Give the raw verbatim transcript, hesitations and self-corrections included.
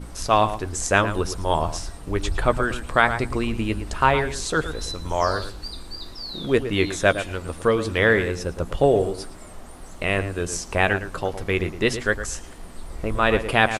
soft and soundless moss, which covers practically the entire surface of Mars, with the exception of the frozen areas at the poles and the scattered cultivated districts they might have captured